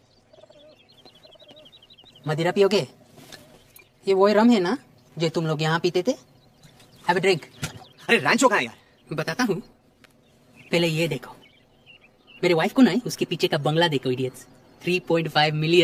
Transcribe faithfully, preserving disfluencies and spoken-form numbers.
मदिरा पियोगे? ये वो रम है ना जो तुम लोग यहाँ पीते थे? Have a drink. अरे रैंचो कहाँ है यार? बताता हूँ, पहले ये देखो। मेरे वाइफ को ना उसके पीछे का बंगला देखो idiots. Three point five million